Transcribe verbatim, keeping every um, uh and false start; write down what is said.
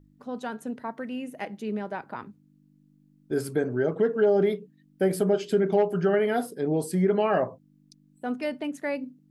cole johnson properties at gmail dot com. This has been Real Quick Realty. Thanks so much to Nicole for joining us, and we'll see you tomorrow. Sounds good. Thanks, Greg.